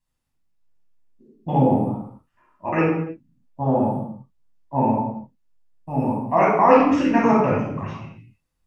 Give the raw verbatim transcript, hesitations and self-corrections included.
うん。あれ、うん。うん。うん。あれ、ああいう薬なかったりするかしら。